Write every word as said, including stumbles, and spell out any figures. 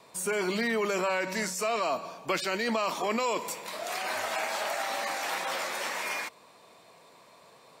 חסר לי ולרעייתי שרה בשנים האחרונות